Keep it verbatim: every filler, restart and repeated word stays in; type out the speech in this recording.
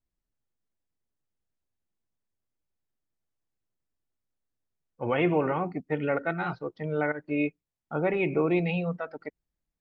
वही बोल रहा हूँ कि फिर लड़का ना सोचने लगा कि अगर ये डोरी नहीं होता तो